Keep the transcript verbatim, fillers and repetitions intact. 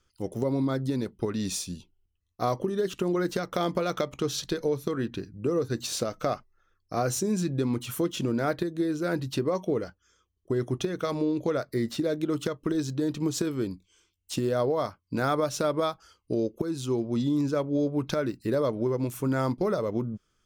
okuva mu magye ne poliisi. Akulira ekitongole kya Kampala Capital City Authority, Dorothy Kisaka, asinzidde mu kifo kino n'ategeeza nti kye bakola kwe kuteeka mu nkola ekiragiro kya Pulezidenti Museveni kye yawa n'abasaba okwezza obuyinza bw'obutale era babuwe bamufuna mpola babudde.